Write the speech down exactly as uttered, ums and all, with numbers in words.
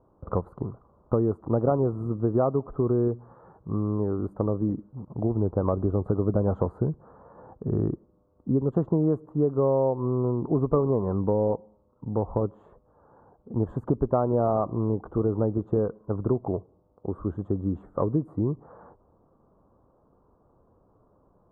Kwiatkowskim. To jest nagranie z wywiadu, który stanowi główny temat bieżącego wydania Szosy. Jednocześnie jest jego uzupełnieniem, bo, bo choć nie wszystkie pytania, które znajdziecie w druku, usłyszycie dziś w audycji,